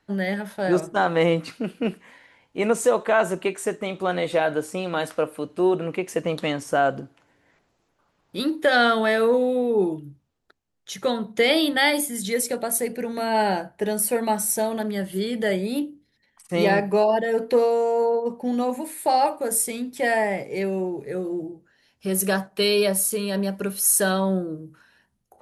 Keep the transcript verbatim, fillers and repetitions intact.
né, Rafael? Justamente. E no seu caso, o que que você tem planejado assim, mais para futuro? No que que você tem pensado? Então, eu te contei, né, esses dias que eu passei por uma transformação na minha vida aí, e Sim. agora eu tô com um novo foco, assim, que é eu, eu resgatei, assim, a minha profissão